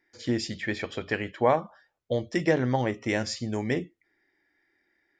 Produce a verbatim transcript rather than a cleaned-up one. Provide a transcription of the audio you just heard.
situés sur ce territoire ont également été ainsi nommés